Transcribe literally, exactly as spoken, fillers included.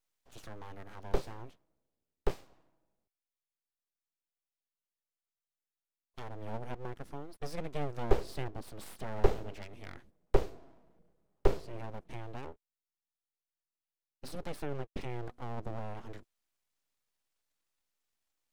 Just a reminder on how those sound. And on the overhead microphones, this is going to give the sample some stereo imaging here. See how they're panned out? This is what they sound like pan all the way one hundred.